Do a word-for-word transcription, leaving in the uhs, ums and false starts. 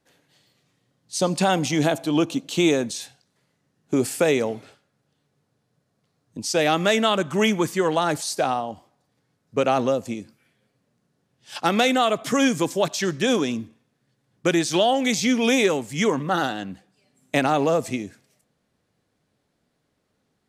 Sometimes you have to look at kids who have failed and say, I may not agree with your lifestyle, but I love you. I may not approve of what you're doing, but as long as you live, you're mine, and I love you.